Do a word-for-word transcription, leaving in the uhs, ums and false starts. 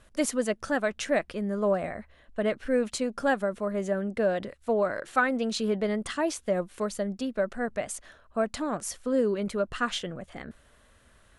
This was a clever trick in the lawyer, but it proved too clever for his own good, for, finding she had been enticed there for some deeper purpose, Hortense flew into a passion with him.